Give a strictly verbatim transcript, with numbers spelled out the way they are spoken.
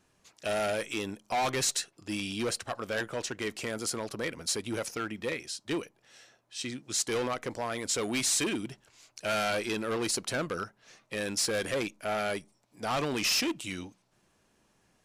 Uh, in August, the U S Department of Agriculture gave Kansas an ultimatum and said, you have thirty days, do it. She was still not complying, and so we sued uh, in early September and said, hey, uh, not only should you